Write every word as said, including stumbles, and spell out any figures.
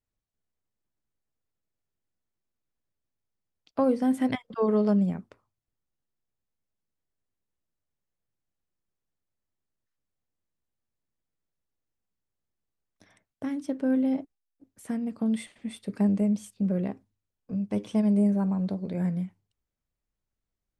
O yüzden sen en doğru olanı yap. Bence böyle senle konuşmuştuk. Hani demiştin böyle beklemediğin zaman da oluyor hani.